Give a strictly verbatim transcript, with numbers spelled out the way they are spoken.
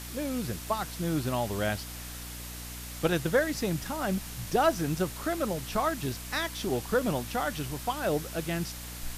News and Fox News and all the rest. But at the very same time, dozens of criminal charges, actual criminal charges, were filed against